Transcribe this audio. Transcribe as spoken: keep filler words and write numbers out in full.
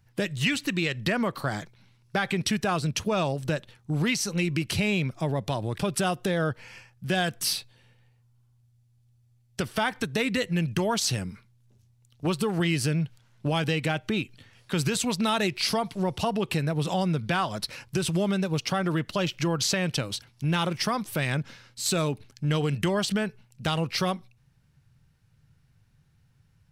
that used to be a Democrat back in two thousand twelve that recently became a Republican, puts out there that the fact that they didn't endorse him was the reason why they got beat. Because this was not a Trump Republican that was on the ballot. This woman that was trying to replace George Santos, not a Trump fan. So no endorsement. Donald Trump